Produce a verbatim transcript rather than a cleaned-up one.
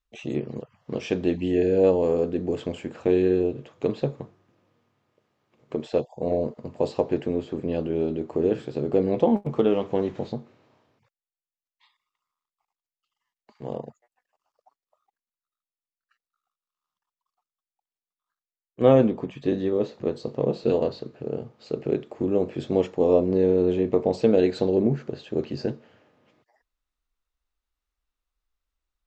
Puis on, on achète des bières, euh, des boissons sucrées, euh, des trucs comme ça, quoi. Comme ça, après, on, on pourra se rappeler tous nos souvenirs de, de collège, parce que ça fait quand même longtemps le collège hein, quand on y pense. Hein. Voilà. Ouais, du coup tu t'es dit ouais ça peut être sympa, ouais, c'est vrai, ça peut, ça peut être cool. En plus moi je pourrais ramener, euh, j'avais pas pensé, mais Alexandre Mou, je sais pas si tu vois qui c'est.